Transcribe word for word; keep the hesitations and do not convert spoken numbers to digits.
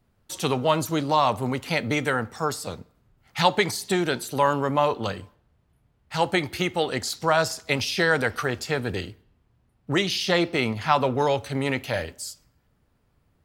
to the ones we love when we can't be there in person, helping students learn remotely, helping people express and share their creativity, reshaping how the world communicates.